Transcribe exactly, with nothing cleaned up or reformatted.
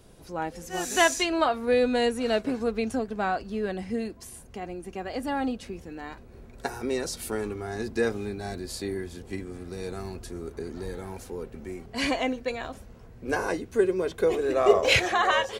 of life as well. There have been a lot of rumours, you know, people have been talking about you and Hoops getting together. Is there any truth in that? I mean, that's a friend of mine. It's definitely not as serious as people have led on to it, led on for it to be. Anything else? Nah, you pretty much covered it all.